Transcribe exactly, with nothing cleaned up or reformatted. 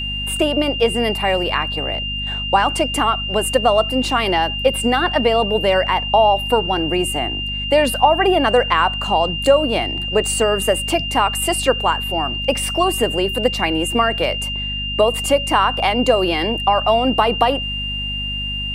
statement isn't entirely accurate. While TikTok was developed in China, it's not available there at all for one reason. There's already another app called Douyin, which serves as TikTok's sister platform, exclusively for the Chinese market. Both TikTok and Douyin are owned by Byte.